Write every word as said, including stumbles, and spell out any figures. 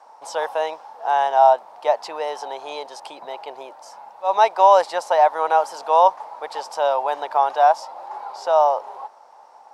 surfing and uh, get two waves in a heat and just keep making heats. Well, my goal is just like everyone else's goal, which is to win the contest. So